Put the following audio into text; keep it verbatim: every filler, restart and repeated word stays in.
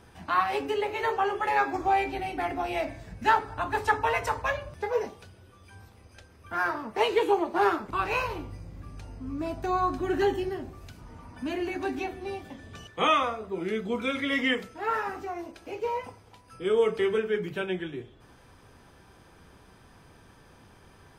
हाँ एक दिन लेके जाओ, मालूम पड़ेगा गुड बॉय है कि नहीं बैड बॉय है। जाओ, आपका चप्पल है, चप्पल चप्पल है। हाँ थैंक यू सो मच। हाँ अरे मैं तो गुड गर्ल थी ना, मेरे लिए कुछ गिफ्ट नहीं है। हाँ तो ये गुड गर्ल के लिए गिफ्ट। हाँ ठीक है, ये वो टेबल पे बिछाने के लिए।